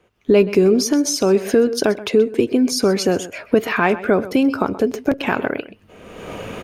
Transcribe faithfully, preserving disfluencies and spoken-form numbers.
Legumes and soy foods are two vegan sources with high protein content per calorie.